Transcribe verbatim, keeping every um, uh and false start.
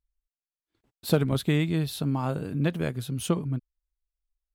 Så er det måske ikke så meget netværket som så, men